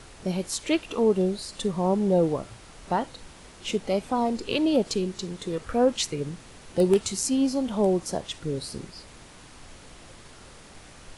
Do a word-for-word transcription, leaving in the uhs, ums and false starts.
They had strict orders to harm no one, but, should they find any attempting to approach them, they were to seize and hold such persons.